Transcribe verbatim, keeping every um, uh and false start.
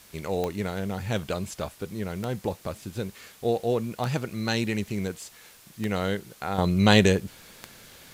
or, you know, and I have done stuff, but, you know, no blockbusters, and or, or I haven't made anything that's, you know, um, made it